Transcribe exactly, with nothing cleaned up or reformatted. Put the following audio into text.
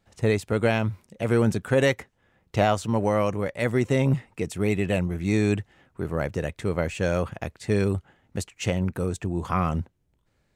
Today's program, Everyone's a Critic, Tales from a World Where Everything Gets Rated and Reviewed. We've arrived at Act Two of our show. Act Two, Mister Chen Goes to Wuhan.